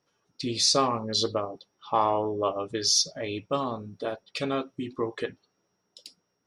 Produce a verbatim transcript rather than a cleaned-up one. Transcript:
The song is about how love is a bond that cannot be broken.